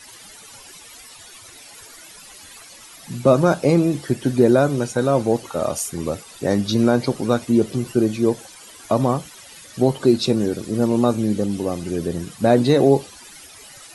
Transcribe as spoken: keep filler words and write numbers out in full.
Bana en kötü gelen mesela vodka aslında. Yani cinden çok uzak bir yapım süreci yok. Ama vodka içemiyorum. İnanılmaz midemi bulandırıyor benim. Bence o